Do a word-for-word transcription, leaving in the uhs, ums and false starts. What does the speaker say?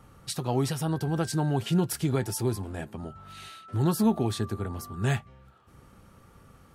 とかお医者さんの友達のもう火のつき具合ってすごいですもんね。やっぱもうものすごく教えてくれますもんね。